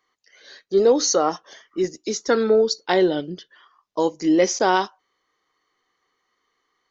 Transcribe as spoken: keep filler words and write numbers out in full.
Ginosa is the easternmost island of the Lesser